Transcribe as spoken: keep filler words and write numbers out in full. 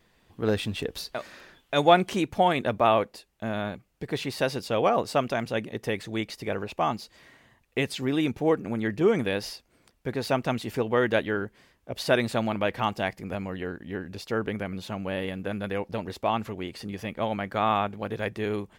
relationships. Oh, and one key point about, uh, because she says it so well, sometimes like, it takes weeks to get a response. It's really important when you're doing this, because sometimes you feel worried that you're upsetting someone by contacting them, or you're you're disturbing them in some way, and then they don't respond for weeks, and you think, oh my God, what did I do?